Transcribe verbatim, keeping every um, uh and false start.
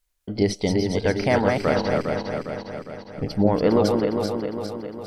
distance with our camera frame. It's more. It looks. It looks. It looks.